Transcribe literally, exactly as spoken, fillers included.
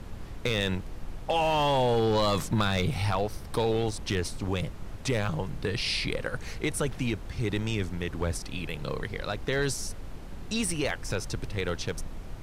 and all of my health goals just went down the shitter. It's like the epitome of Midwest eating over here. Like, there's easy access to potato chips.